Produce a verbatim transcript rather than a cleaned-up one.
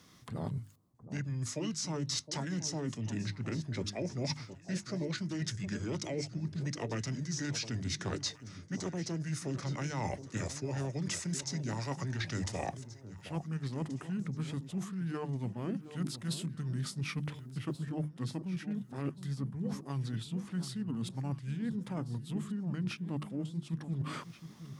planen. Neben Vollzeit, Teilzeit und den Studentenjobs auch noch, hilft Promotion Welt wie gehört auch guten Mitarbeitern in die Selbstständigkeit. Mitarbeitern wie Volkan Ayar, der vorher rund fünfzehn Jahre angestellt war. Ich habe mir gesagt, okay, du bist jetzt so viele Jahre dabei, jetzt gehst du den nächsten Schritt. Ich habe mich auch deshalb entschieden, weil dieser Beruf an sich so flexibel ist. Man hat jeden Tag mit so vielen Menschen da draußen zu tun.